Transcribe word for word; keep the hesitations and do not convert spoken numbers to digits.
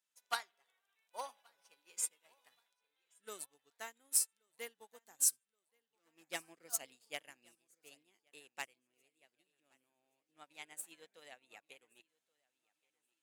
espalda. Oh, Eliezer Gaitán. Los bogotanos del Bogotazo. Yo me llamo Rosaligia Ramírez Peña. Eh, para el nueve de abril yo no, no había nacido todavía, pero me